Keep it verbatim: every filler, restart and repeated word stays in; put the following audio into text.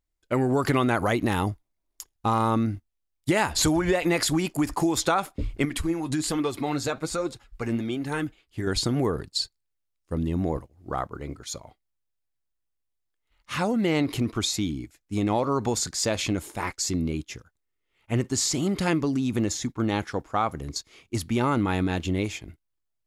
and we're working on that right now. Um, yeah, so we'll be back next week with cool stuff. In between, we'll do some of those bonus episodes. But in the meantime, here are some words from the immortal Robert Ingersoll. How a man can perceive the inalterable succession of facts in nature and at the same time believe in a supernatural providence is beyond my imagination.